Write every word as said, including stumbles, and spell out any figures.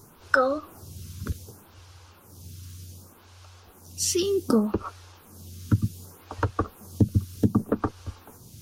cinco, cinco.